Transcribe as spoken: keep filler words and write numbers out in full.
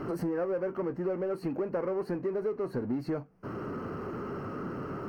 señalado de haber cometido al menos cincuenta robos en tiendas de autoservicio.